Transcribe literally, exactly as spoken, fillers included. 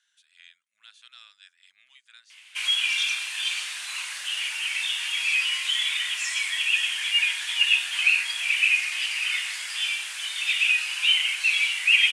en una zona donde es muy transitada.